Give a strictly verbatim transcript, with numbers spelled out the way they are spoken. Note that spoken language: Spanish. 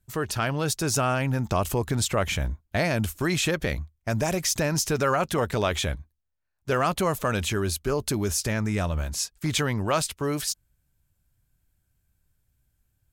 for timeless design and thoughtful construction, and free shipping, and that extends to their outdoor collection. Their outdoor furniture is built to withstand the elements, featuring rust-proof